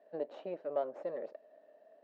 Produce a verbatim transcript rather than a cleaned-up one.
and the chief among sinners.